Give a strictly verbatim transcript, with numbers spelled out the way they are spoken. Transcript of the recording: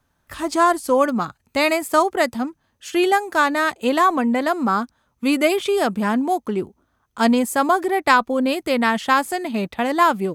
હજાર સોળમાં તેણે સૌ પ્રથમ શ્રીલંકાના એલામંડલમમાં વિદેશી અભિયાન મોકલ્યું અને સમગ્ર ટાપુને તેના શાસન હેઠળ લાવ્યો.